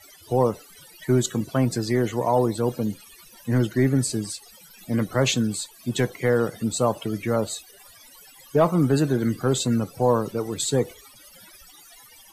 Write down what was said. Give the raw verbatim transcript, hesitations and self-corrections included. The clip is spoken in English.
poor, to whose complaints his ears were always open, and whose grievances and impressions he took care himself to redress. He often visited in person the poor that were sick,